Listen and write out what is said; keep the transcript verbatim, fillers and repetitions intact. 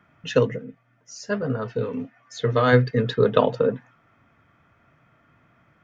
children, seven of whom survived into adulthood.